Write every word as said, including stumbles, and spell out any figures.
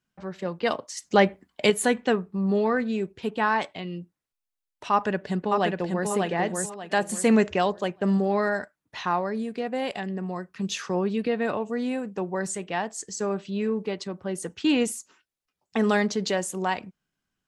ever feel guilt. Like, it's like the more you pick at and pop at a pimple, like the worse it gets. That's the same with guilt. Like, the more power you give it and the more control you give it over you, the worse it gets. So if you get to a place of peace and learn to just let